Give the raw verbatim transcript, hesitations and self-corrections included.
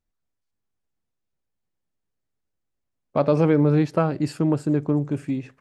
Pá, estás a ver, mas aí está, isso foi uma cena que eu nunca fiz.